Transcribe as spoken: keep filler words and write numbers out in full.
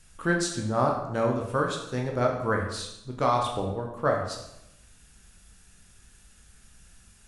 Critics do not know the first thing about grace, the gospel, or Christ.